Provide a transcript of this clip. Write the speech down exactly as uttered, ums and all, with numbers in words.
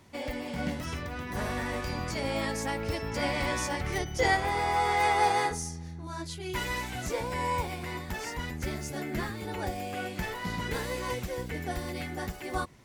Dance, I could dance, I could dance. Watch me dance, dance the night away. Like I could be burning, but you won't.